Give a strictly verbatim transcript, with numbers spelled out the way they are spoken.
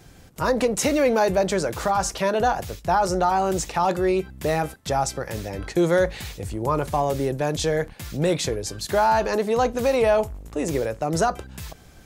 I'm continuing my adventures across Canada at the Thousand Islands, Calgary, Banff, Jasper, and Vancouver. If you want to follow the adventure, make sure to subscribe, and if you like the video, please give it a thumbs up.